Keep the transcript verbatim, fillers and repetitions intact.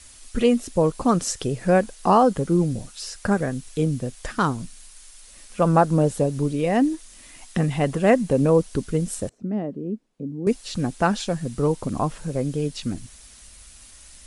Prince Bolkonsky heard all the rumors current in the town from Mademoiselle Bourienne, and had read the note to Princess Mary in which Natasha had broken off her engagement.